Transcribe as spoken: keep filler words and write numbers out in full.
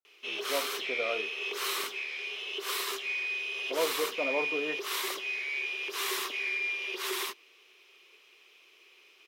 بالظبط كده. ايوه خلاص. بص انا برضو ايه